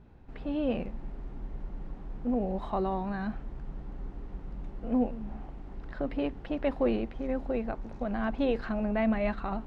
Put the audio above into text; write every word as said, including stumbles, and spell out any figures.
พี่หนูขอร้องนะหนูคือพี่พี่ไปคุยพี่ไปคุยกับหัวหน้าพี่อีกครั้งหนึ่งได้ไหมอะคะ